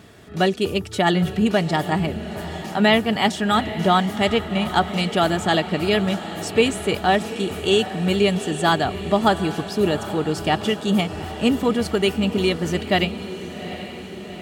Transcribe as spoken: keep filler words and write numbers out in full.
बल्कि एक चैलेंज भी बन जाता है। अमेरिकन एस्ट्रोनॉट डॉन पेटिट ने अपने चौदह साल करियर में स्पेस से अर्थ की एक मिलियन से ज़्यादा बहुत ही खूबसूरत फ़ोटोज़ कैप्चर की हैं। इन फ़ोटोज़ को देखने के लिए विज़िट करें